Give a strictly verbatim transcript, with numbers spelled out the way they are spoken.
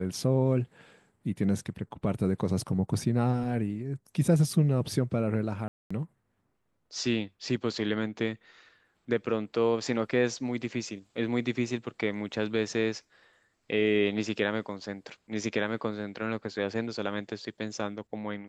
del sol y tienes que preocuparte de cosas como cocinar y eh, quizás es una opción para relajar, ¿no? Sí, sí, posiblemente de pronto, sino que es muy difícil, es muy difícil porque muchas veces eh, ni siquiera me concentro, ni siquiera me concentro en lo que estoy haciendo, solamente estoy pensando como en